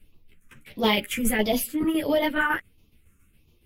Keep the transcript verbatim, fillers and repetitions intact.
like choose our destiny or whatever.